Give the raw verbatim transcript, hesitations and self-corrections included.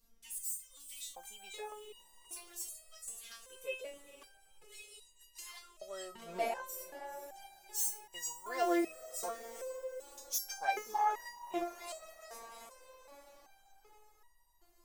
This is still a fictional T V show. Sources and license has to be taken. Blue mask is really sort of trademark.